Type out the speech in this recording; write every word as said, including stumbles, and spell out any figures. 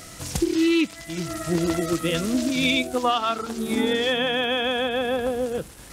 скрипки, бубен и кларнет.